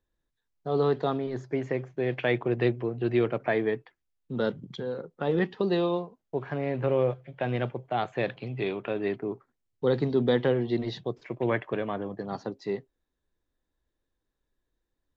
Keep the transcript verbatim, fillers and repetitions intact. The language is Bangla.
তাহলে হয়তো আমি স্পেস এক্স এ ট্রাই করে দেখবো, যদি ওটা প্রাইভেট। বাট প্রাইভেট হলেও ওখানে ধরো একটা নিরাপত্তা আছে আর কি, যে ওটা যেহেতু ওরা কিন্তু বেটার জিনিসপত্র প্রোভাইড করে মাঝে মধ্যে নাসার চেয়ে।